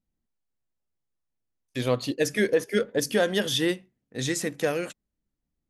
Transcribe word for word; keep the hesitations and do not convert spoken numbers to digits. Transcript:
C'est gentil. Est-ce que, est-ce que, est-ce que Amir, j'ai, j'ai cette carrure?